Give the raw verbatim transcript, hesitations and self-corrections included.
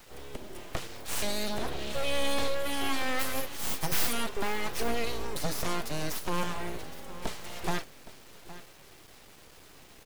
dreams are satisfied.